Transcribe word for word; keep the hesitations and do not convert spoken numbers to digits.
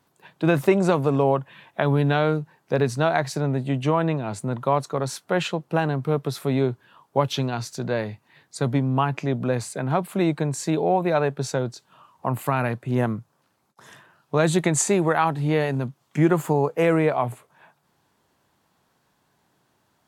to the things of the Lord, and we know that it's no accident that you're joining us and that God's got a special plan and purpose for you watching us today. So be mightily blessed, and hopefully you can see all the other episodes on Friday p m Well, as you can see, we're out here in the beautiful area of